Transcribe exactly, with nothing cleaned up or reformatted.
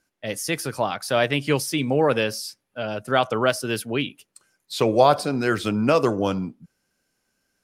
at six o'clock. So I think you'll see more of this uh, throughout the rest of this week. So, Watson, there's another one